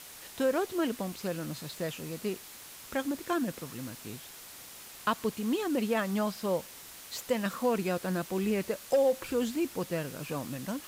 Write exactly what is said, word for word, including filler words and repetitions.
Το ερώτημα λοιπόν που θέλω να σας θέσω, γιατί πραγματικά με προβληματίζει. Από τη μία μεριά νιώθω στεναχώρια όταν απολύεται οποιοσδήποτε εργαζόμενος,